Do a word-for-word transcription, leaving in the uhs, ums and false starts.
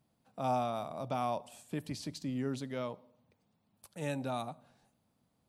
uh, about fifty, sixty years ago. And uh,